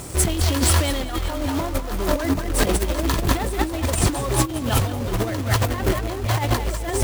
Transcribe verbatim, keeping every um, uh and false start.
Taking, spinning, a whole month of the word doesn't make a small team your own work. Have an impact, success,